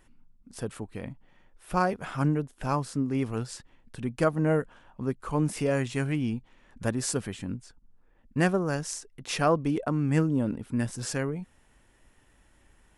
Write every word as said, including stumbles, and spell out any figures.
said Fouquet. Five hundred thousand livres to the governor of the Conciergerie, that is sufficient. Nevertheless, it shall be a million if necessary.